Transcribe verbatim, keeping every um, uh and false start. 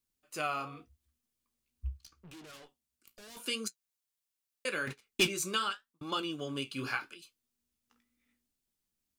um, you know, all things considered, it is not money will make you happy.